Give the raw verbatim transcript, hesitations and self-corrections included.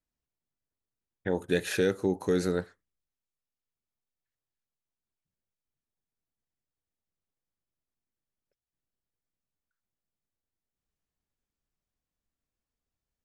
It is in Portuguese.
É o Jack Chan com coisa, né?